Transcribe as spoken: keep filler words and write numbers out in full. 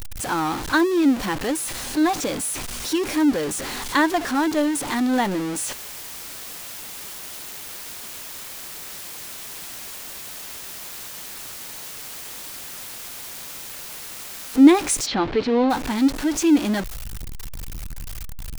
are onion, peppers, lettuce, cucumbers, avocados and lemons. Next, chop it all up and put in in a